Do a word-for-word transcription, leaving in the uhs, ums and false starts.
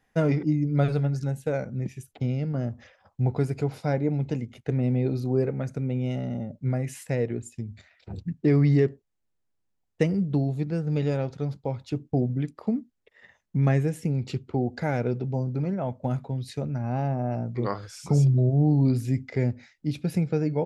Não, e, e mais ou menos nessa, nesse esquema, uma coisa que eu faria muito ali, que também é meio zoeira, mas também é mais sério, assim. Eu ia, sem dúvidas, melhorar o transporte público, mas assim, tipo, cara, do bom e do melhor, com ar-condicionado, com Nossa. música, e tipo assim, fazer igual